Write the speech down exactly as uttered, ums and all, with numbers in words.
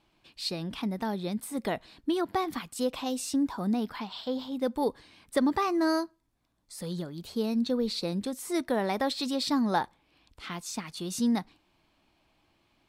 神看得到人自个儿没有办法揭开心头那块黑黑的布，怎么办呢？所以有一天，这位神就自个儿来到世界上了。他下决心呢，